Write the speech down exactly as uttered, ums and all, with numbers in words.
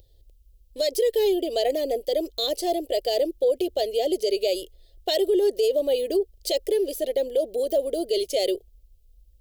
వజ్రకాయుడి మరణానంతరం ఆచారం ప్రకారం పోటీ పంద్యాలు జరిగాయి. పరుగులో దేవమయుడూ, చక్రం విసరటంలో భూధవుడూ గెలిచారు.